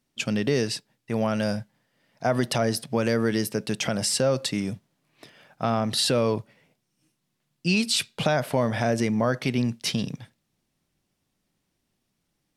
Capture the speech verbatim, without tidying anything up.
which one it is. They want to advertise whatever it is that they're trying to sell to you. Um, so each platform has a marketing team.